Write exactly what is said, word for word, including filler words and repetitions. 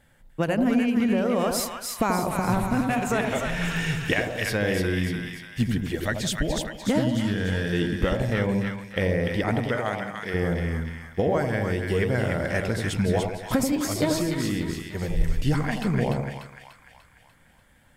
Hvordan har I egentlig lavet os, far og far? altså, ja, altså, de bliver faktisk spurgt ja. i, øh, i børnehaven af de andre børn. Øh, hvor er Java og Atlas' mor? Præcis, og så siger vi, jamen, de har ikke mor.